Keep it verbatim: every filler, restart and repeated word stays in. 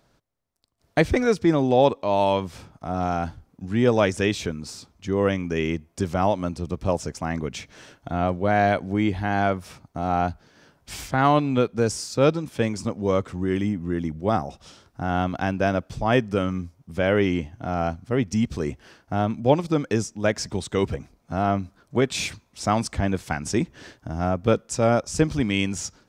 I think there's been a lot of uh, realizations during the development of the Perl six language, uh, where we have uh, found that there's certain things that work really, really well, um, and then applied them very, uh, very deeply. Um, one of them is lexical scoping, um, which sounds kind of fancy, uh, but uh, simply means